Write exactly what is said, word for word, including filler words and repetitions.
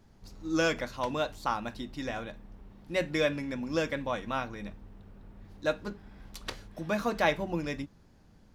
เลิกกับเขาเมื่อสามอาทิตย์ที่แล้วเนี่ยเนี่ยเดือนหนึ่งเนี่ยมึงเลิกกันบ่อยมากเลยเนี่ยแล้วกูไม่เข้าใจพวกมึงเลยดิ